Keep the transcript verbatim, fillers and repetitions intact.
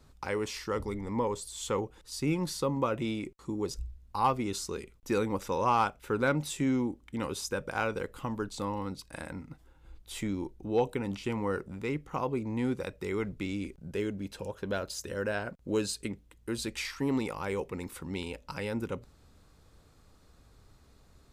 I was struggling the most. So seeing somebody who was obviously dealing with a lot, for them to, you know, step out of their comfort zones and to walk in a gym where they probably knew that they would be they would be talked about, stared at, was it was extremely eye-opening for me. I ended up